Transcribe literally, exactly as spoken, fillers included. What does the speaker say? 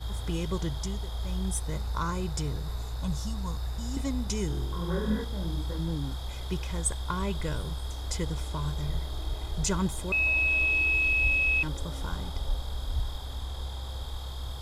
be able to do the things that I do, and he will even do greater things than me, because I go to the Father. John four, Amplified.